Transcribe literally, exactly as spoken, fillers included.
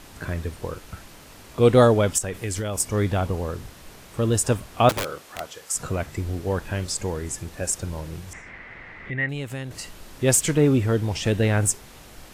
kind of work. Go to our website, israel story dot org, for a list of other projects collecting wartime stories and testimonies. In any event, yesterday we heard Moshe Dayan's